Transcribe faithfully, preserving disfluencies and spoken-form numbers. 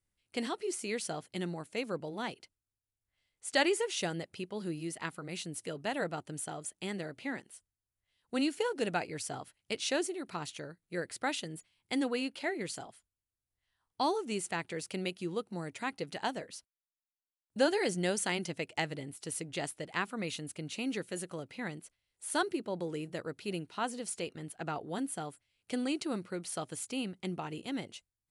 can help you see yourself in a more favorable light. Studies have shown that people who use affirmations feel better about themselves and their appearance. When you feel good about yourself, it shows in your posture, your expressions, and the way you carry yourself. All of these factors can make you look more attractive to others. Though there is no scientific evidence to suggest that affirmations can change your physical appearance, some people believe that repeating positive statements about oneself can lead to improved self-esteem and body image.